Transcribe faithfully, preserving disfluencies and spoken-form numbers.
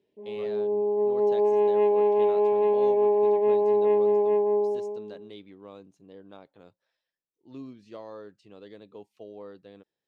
and North Texas therefore cannot turn the ball over because you're playing a team that runs the system that Navy runs, and they're not gonna lose yards. You know, they're gonna go forward. They're gonna